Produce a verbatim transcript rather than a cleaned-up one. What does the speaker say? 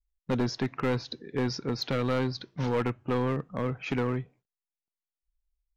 The district crest is a stylized water plover or shidori.